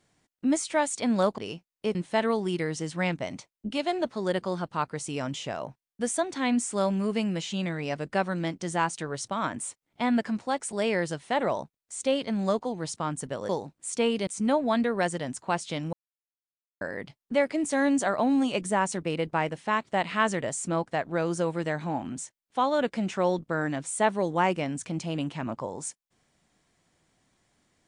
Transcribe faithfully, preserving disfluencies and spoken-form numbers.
Mistrust in locally, in federal leaders is rampant, given the political hypocrisy on show, the sometimes slow-moving machinery of a government disaster response, and the complex layers of federal, state and local responsibility. State, it's no wonder residents question heard. Their concerns are only exacerbated by the fact that hazardous smoke that rose over their homes followed a controlled burn of several wagons containing chemicals.